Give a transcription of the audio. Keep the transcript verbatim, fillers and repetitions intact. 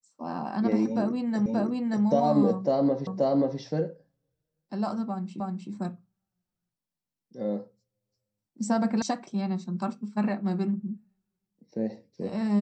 فأنا باحب يعني أوي النم يعني أوي ان الطعم ماما الطعم ما فيش الطعم ما فيش فرق. لأ طبعًا في طبعًا في فرق. اه. بس أنا باكلمك شكل يعني عشان تعرف تفرّق ما بينهم. فاهم فاهم. آآ